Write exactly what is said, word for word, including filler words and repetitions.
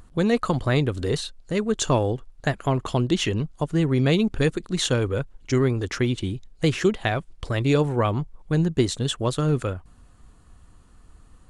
When they complained of this, they were told that on condition of their remaining perfectly sober during the treaty, they should have plenty of rum when the business was over.